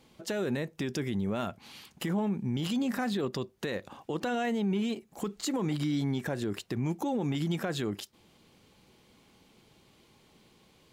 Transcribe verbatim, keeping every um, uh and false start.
っちゃうよねっていう時には基本右に舵を取ってお互いに右こっちも右に舵を切って向こうも右に舵を切って